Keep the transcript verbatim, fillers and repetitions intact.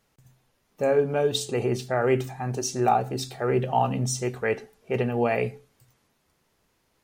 Though mostly his varied fantasy life is carried on in secret, hidden away.